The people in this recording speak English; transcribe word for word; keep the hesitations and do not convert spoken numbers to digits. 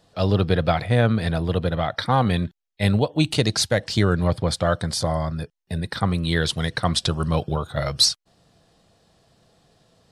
a little bit about him and a little bit about Common and what we could expect here in Northwest Arkansas in the, in the coming years when it comes to remote work hubs.